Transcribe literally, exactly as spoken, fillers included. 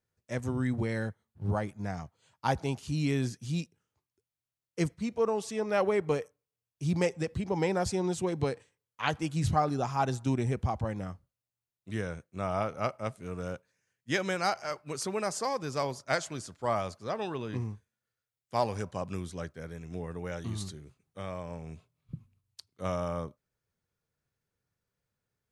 everywhere right now. I think he is he. If people don't see him that way, but he may that people may not see him this way, but I think he's probably the hottest dude in hip hop right now. Yeah, no, I, I I feel that. Yeah, man. I, I so when I saw this, I was actually surprised because I don't really mm-hmm. follow hip hop news like that anymore the way I used mm-hmm. to. Um, uh,